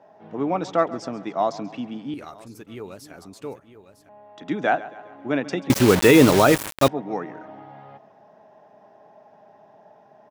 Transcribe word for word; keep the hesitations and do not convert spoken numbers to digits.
but we want to start with some of the awesome PvE options that E O S has in store. To do that, we're going to take you through a day in the life of a warrior.